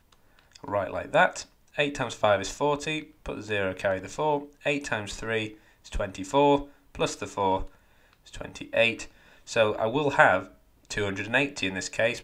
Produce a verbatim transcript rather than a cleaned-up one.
Right, like that. eight times five is forty, put the zero, carry the four. eight times three is twenty-four, plus the four is twenty-eight. So I will have two hundred eighty in this case.